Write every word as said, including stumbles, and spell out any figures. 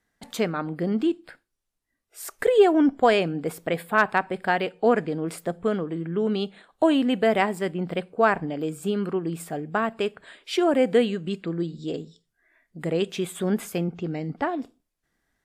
Ce m-am gândit? Scrie un poem despre fata pe care ordinul stăpânului lumii o eliberează dintre coarnele zimbrului sălbatec și o redă iubitului ei. Grecii sunt sentimentali?